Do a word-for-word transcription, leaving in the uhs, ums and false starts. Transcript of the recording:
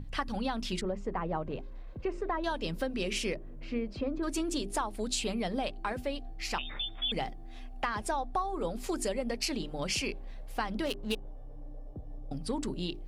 他同样提出了四大要点。这四大要点分别是：使全球经济造福全人类，而非少数人；打造包容、负责任的治理模式；反对种族主义；